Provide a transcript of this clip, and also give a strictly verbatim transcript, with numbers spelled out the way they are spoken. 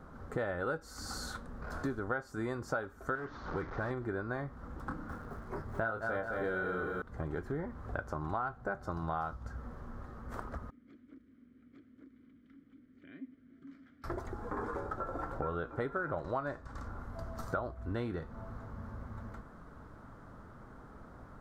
Okay, let's do the rest of the inside first. Wait, can I even get in there? That looks like I have to go. Can I go through here? That's unlocked. That's unlocked. Okay. Toilet paper. Don't want it. Don't need it.